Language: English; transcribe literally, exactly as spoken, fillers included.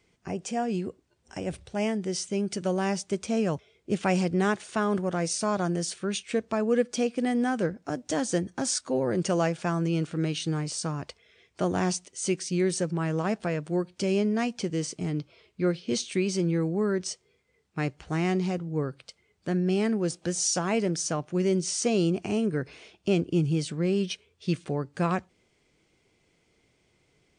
I tell you, I have planned this thing to the last detail. If I had not found what I sought on this first trip, I would have taken another, a dozen, a score, until I found the information I sought. The last six years of my life I have worked day and night to this end. Your histories and your words. My plan had worked. The man was beside himself with insane anger, and in his rage he forgot